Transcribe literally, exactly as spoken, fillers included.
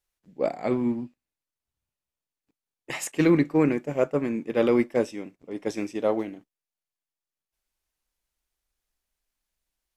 Wow. Es que lo único bueno de Tajada también era la ubicación. La ubicación sí era buena.